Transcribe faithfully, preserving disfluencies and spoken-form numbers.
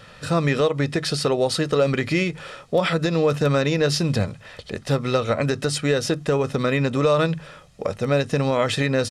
خامي غربي تكساس الوسيط الأمريكي واحد وثمانين سنتا، لتبلغ عند التسوية ستة وثمانين دولارا وثمانية وعشرين